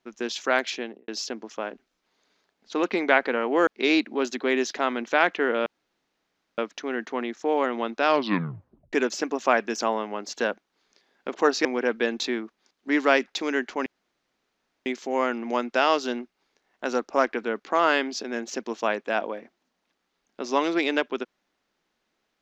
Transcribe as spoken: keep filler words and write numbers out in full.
that this fraction is simplified. So looking back at our work, eight was the greatest common factor of, of two hundred twenty-four and one thousand. Could have simplified this all in one step. Of course, it would have been to rewrite two hundred twenty-four and one thousand as a product of their primes and then simplify it that way. As long as we end up with a